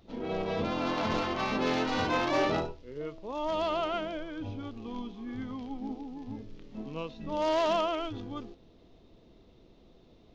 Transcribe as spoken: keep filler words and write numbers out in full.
If I should lose you, the stars would